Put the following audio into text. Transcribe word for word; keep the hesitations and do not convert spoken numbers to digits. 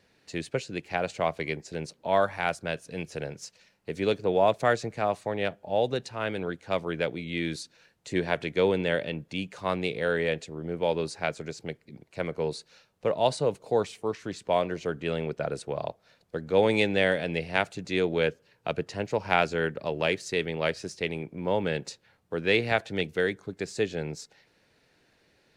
to especially the catastrophic incidents are hazmat incidents. If you look at the wildfires in California, all the time in recovery that we use to have to go in there and decon the area and to remove all those hazardous chemicals, but also, of course, first responders are dealing with that as well. They're going in there and they have to deal with a potential hazard, a life-saving, life-sustaining moment where they have to make very quick decisions.